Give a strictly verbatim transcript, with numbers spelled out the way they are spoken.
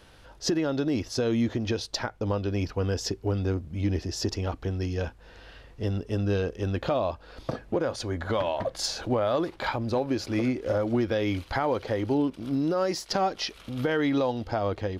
sitting underneath, so you can just tap them underneath when they're sit when the unit is sitting up in the uh, in in the in the car. What else have we got? Well, it comes obviously uh, with a power cable. Nice touch, very long power cable.